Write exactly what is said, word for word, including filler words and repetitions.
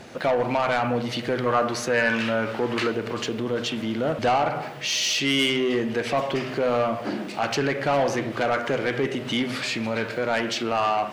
ca urmare a modificărilor aduse în codurile de procedură civilă, dar și de faptul că acele cauze cu caracter repetitiv, și mă refer aici la